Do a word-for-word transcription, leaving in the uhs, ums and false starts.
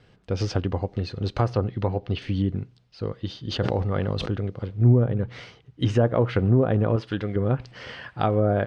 Das ist halt überhaupt nicht so. Und es passt auch überhaupt nicht für jeden. So, ich, ich habe auch nur eine Ausbildung gemacht. Nur eine, ich sage auch schon, nur eine Ausbildung gemacht. Aber